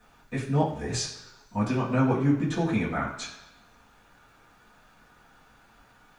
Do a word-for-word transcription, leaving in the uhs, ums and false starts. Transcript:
If not this, I do not know what you would be talking about.